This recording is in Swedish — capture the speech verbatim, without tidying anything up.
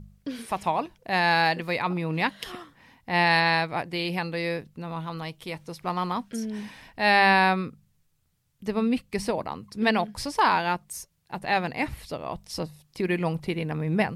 fatal. Eh, det var ju ammoniak. Eh, det händer ju när man hamnar i ketos bland annat. Mm. Eh, det var mycket sådant. Men mm. också så här att, att även efteråt så tog det lång tid innan min mens